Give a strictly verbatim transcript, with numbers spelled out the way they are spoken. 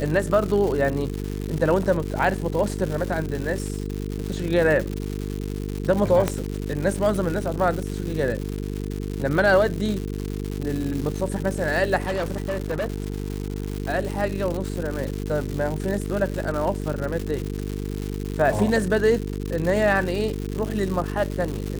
الناس برضو يعني انت لو انت عارف متوسط الرامات عند الناس ستاشر جيجا رام، ده متوسط. الناس معظم الناس طبعا عندها ستاشر جيجا رام. لما انا اودي للمتصفح مثلا اقل حاجه وفتح ثلاث تابات اقل حاجه جيجا ونص رامات، طب ما هو في ناس تقول لك لا انا اوفر الرامات ديت. ففي ناس بدات ان هي يعني ايه تروح للمرحله الثانيه